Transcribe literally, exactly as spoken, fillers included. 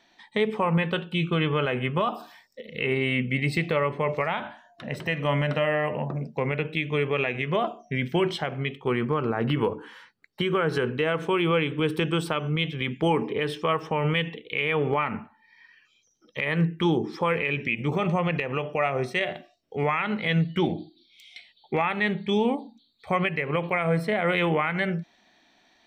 সেই ফৰ্মেটত কি কৰিব লাগিব এই বিডিসি তৰফৰ পৰা স্টেট গভৰ্নমেন্টৰ কমিটিত কি কৰিব লাগিব ৰিপৰ্ট সাবমিট কৰিব লাগিব কি কৰিছে therefore you are requested to submit report as per format A one and two for L P দুখন ফৰ্মেট ডেভেলপ কৰা হৈছে one and two one and two format develop কৰা হৈছে আৰু এই one and